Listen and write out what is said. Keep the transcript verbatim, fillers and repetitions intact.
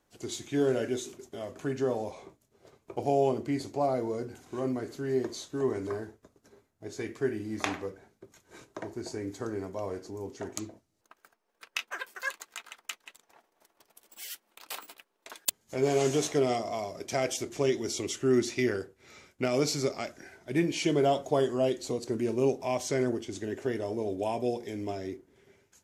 To secure it, I just uh, pre-drill a, a hole in a piece of plywood, run my three eighths screw in there. I say pretty easy, but with this thing turning about, it's a little tricky. And then I'm just going to uh, attach the plate with some screws here. Now this is, a, I, I didn't shim it out quite right, so it's going to be a little off-center, which is going to create a little wobble in my